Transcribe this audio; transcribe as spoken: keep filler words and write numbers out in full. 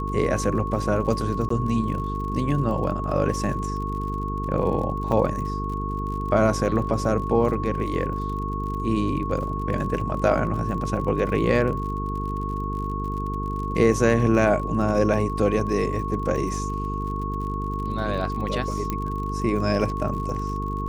eh, hacerlos pasar cuatrocientos dos niños, niños no, bueno, adolescentes o jóvenes, para hacerlos pasar por guerrilleros. Y bueno, obviamente los mataban, los hacían pasar por guerrilleros. Esa es la, una de las historias de este país. Una de las muchas. Sí, una de las tantas.